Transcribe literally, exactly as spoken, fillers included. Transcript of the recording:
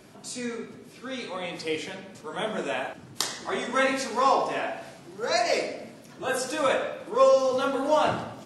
Two, three orientation. Remember that. Are you ready to roll, Dad? Ready! Let's do it. Roll number one.